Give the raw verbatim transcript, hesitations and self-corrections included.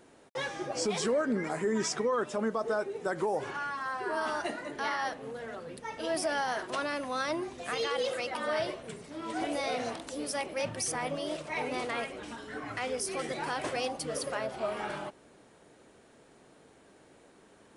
So Jordan, I hear you score. Tell me about that, that goal. Well, uh, literally. It was a one-on-one. I got a breakaway, and then he was like right beside me, and then I, I just hold the puck right into his five-hole.